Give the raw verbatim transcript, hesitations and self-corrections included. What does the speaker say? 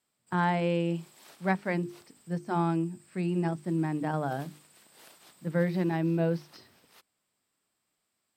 I referenced the song Free Nelson Mandela. The version I'm most